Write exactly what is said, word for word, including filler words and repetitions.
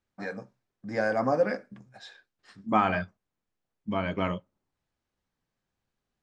¿no? Día de la madre, pues, Vale, vale, claro.